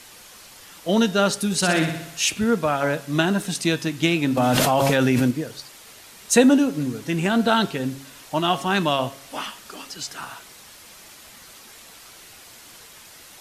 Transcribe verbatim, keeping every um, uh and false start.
Ohne dass du seine spürbare, manifestierte Gegenwart auch erleben wirst. Zehn Minuten nur, den Herrn danken und auf einmal, wow, Gott ist da.